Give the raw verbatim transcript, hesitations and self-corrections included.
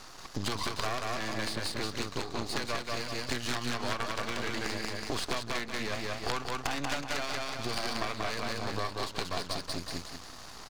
जो गुजरात में सिक्योरिटी को उनसे बात किया, फिर जो हमने वारंट ले लिया उसका अपडेट दिया और आइंदा क्या जो है हमारा लायक होगा उस पर बातचीत की।